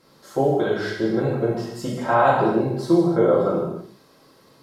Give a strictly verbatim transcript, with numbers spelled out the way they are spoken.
Vogelstimmen und Zikaden zuhören.